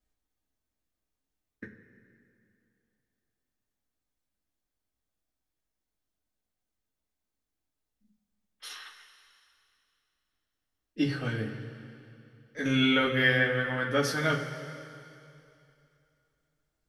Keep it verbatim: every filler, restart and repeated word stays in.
Híjole, lo que me comentaste suena